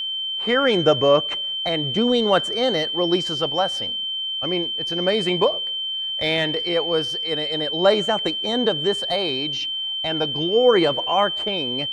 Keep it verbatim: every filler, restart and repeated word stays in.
Hearing the book and doing what's in it releases a blessing. I mean, it's an amazing book. And it was, and it lays out the end of this age and the glory of our King